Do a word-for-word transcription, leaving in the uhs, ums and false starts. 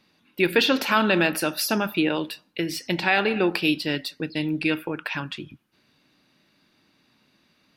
The official town limits of Summerfield is entirely located within Guilford County.